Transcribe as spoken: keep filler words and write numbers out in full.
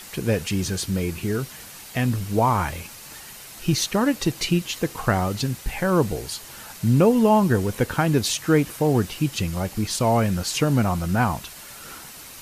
that Jesus made here, and why. He started to teach the crowds in parables, no longer with the kind of straightforward teaching like we saw in the Sermon on the Mount.